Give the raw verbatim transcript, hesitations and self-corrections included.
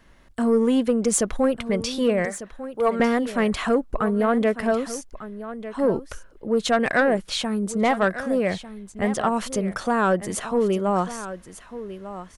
Oh, leaving disappointment oh, here, disappointment will man here. Find hope on yonder coast? Hope, on yonder hope coast? Which on earth shines which never clear, shines and never often clear, clouds and is wholly lost.